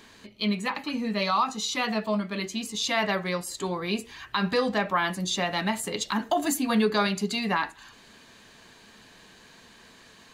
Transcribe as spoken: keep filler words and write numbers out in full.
in exactly who they are, to share their vulnerabilities, to share their real stories and build their brands and share their message. And obviously when you're going to do that,